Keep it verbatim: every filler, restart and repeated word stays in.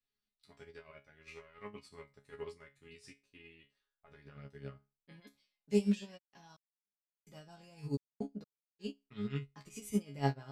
a tak ďalej. Takže robil som tam také rôzne kvíziky a tak ďalej a tak ďalej. Mm-hmm. Viem, že uh, si dávali aj hudbu do hry mm-hmm. a ty si si nedával,